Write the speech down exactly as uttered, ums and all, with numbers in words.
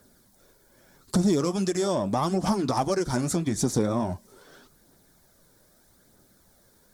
그래서 여러분들이요, 마음을 확 놔버릴 가능성도 있었어요.